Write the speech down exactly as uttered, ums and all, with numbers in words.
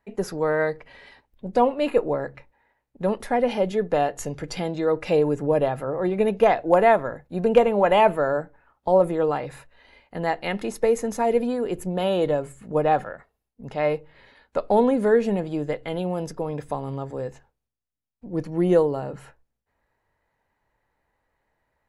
make this work. Well, don't make it work. Don't try to hedge your bets and pretend you're okay with whatever, or you're going to get whatever. You've been getting whatever all of your life. And that empty space inside of you, it's made of whatever, okay? The only version of you that anyone's going to fall in love with, with real love,